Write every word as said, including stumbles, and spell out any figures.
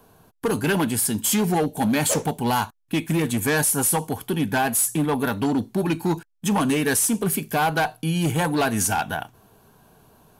Programa de incentivo ao comércio popular, que cria diversas oportunidades em logradouro público de maneira simplificada e regularizada.